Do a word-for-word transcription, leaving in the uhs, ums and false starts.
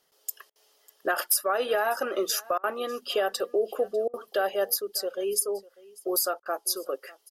Nach zwei Jahren in Spanien kehrte Ōkubo daher zu Cerezo Osaka zurück.